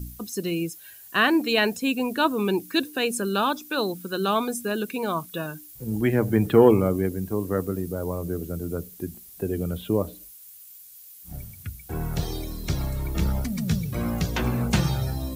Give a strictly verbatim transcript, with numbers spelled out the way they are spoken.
subsidies, and the Antiguan government could face a large bill for the llamas they're looking after. We have been told, uh, we have been told verbally by one of the representatives that, that, that they're going to sue us.